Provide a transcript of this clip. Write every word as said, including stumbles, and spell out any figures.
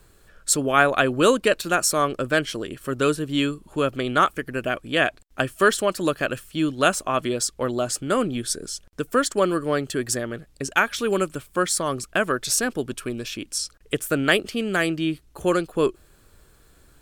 So while I will get to that song eventually, for those of you who have may not figured it out yet, I first want to look at a few less obvious or less known uses. The first one we're going to examine is actually one of the first songs ever to sample Between the Sheets. It's the nineteen ninety quote-unquote